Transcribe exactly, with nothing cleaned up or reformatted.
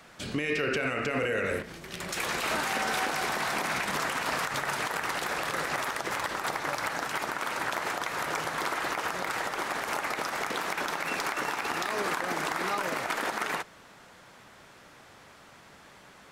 Major General Dermot Earley.